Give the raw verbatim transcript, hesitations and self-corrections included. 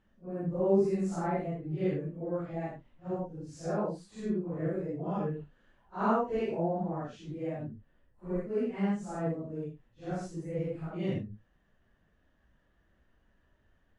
when those inside had been given or had helped themselves to whatever they wanted, out they all marched again, quickly and silently, just as they had come in.